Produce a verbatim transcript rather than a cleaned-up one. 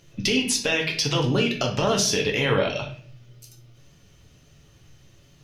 dates back to the late Abbasid era.